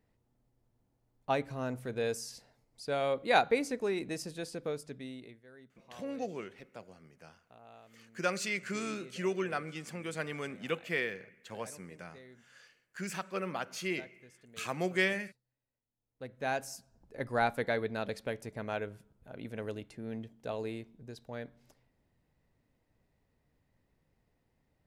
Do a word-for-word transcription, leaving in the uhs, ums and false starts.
icon for this. So yeah, basically this is just supposed to be a very 통곡을 했다고 합니다. 그 당시 그 기록을 남긴 선교사님은 이렇게 적었습니다. 그 사건은 마치 감옥에 like that's a graphic I would not expect to come out of uh, even a really tuned DALL-E at this point.